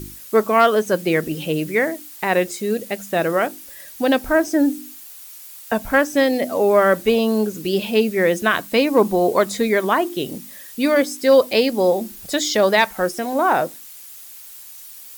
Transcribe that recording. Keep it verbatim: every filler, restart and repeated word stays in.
regardless of their behavior, attitude, et cetera. When a person's a person or being's behavior is not favorable or to your liking, you are still able to show that person love.